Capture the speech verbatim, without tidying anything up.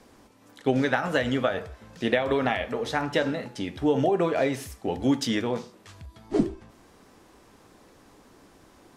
Cùng cái dáng giày như vậy thì đeo đôi này độ sang chân ấy chỉ thua mỗi đôi Ace của Gucci thôi.